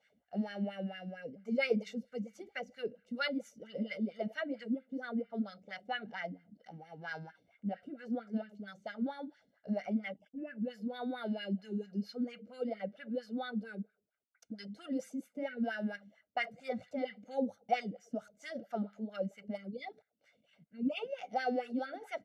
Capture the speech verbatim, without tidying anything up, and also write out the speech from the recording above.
déjà, il y a des choses positives parce que, tu vois, les, la, la femme est devenue plus indépendante. La femme a, n'a plus besoin de moi financièrement, euh, elle n'a plus besoin moi, de, de son épaule, elle n'a plus besoin de, de tout le système moi, patriarcal pour elle sortir, enfin pour euh, s'épanouir. Mais euh, il y en a certains